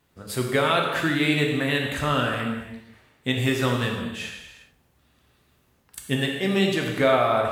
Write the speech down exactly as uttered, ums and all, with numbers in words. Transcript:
And so God created mankind in his own image. In the image of God,